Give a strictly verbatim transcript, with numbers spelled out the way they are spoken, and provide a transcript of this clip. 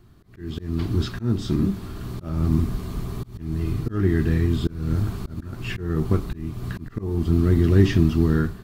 in Wisconsin. Um, in the earlier days, uh, I'm not sure what the controls and regulations were